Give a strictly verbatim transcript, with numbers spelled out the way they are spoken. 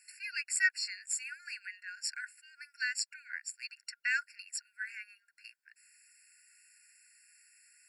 Few exceptions, the only windows are folding glass doors leading to balconies overhanging the pavement.